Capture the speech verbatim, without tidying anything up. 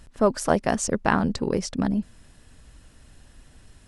Folks like us are bound to waste money.